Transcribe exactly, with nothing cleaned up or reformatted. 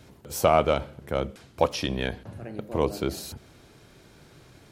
sada kad počinje proces